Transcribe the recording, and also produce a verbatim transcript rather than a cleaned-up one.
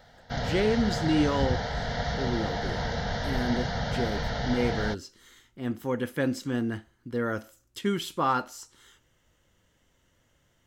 James Neal, the real deal, and Jake Neighbors. And for defensemen, there are two spots